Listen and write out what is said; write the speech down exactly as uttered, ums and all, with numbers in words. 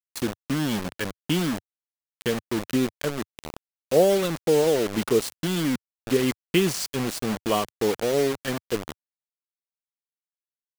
to dream, and He can forgive everything, all and for all, because He gave His innocent blood for all and everything.